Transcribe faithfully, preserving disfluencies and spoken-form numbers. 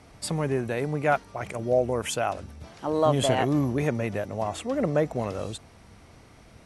somewhere the other day and we got like a Waldorf salad. I love and you that. You said, ooh, we haven't made that in a while. So we're going to make one of those.